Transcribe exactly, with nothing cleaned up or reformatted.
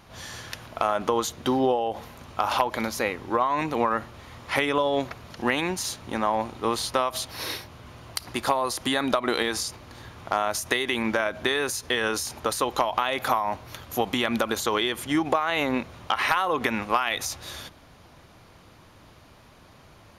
uh, those dual, uh, how can I say, round or halo rings, you know, those stuffs, because B M W is uh, stating that this is the so-called icon for B M W. So if you buying a halogen lights,